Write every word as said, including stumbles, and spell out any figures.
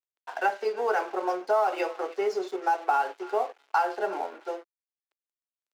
raffigura un promontorio proteso sul Mar Baltico al tramonto.